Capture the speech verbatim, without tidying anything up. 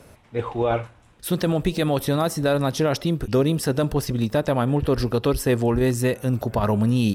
de jugar. Suntem un pic emoționați, dar în același timp dorim să dăm posibilitatea mai multor jucători să evolueze în Cupa României.